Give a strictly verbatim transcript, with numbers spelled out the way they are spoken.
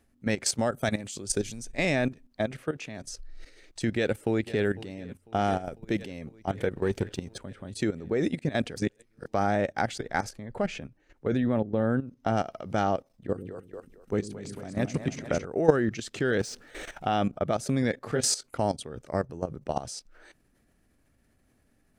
make smart financial decisions, and enter for a chance to get a fully catered game, uh, big game on February thirteenth, twenty twenty-two. And the way that you can enter is by actually asking a question. Whether you want to learn uh, about your, your, your, your ways to make your financial future better, or you're just curious um, about something that Chris Collinsworth, our beloved boss,